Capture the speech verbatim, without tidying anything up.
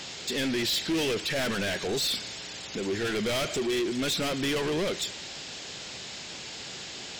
in the School of Tabernacles that we heard about that we must not be overlooked.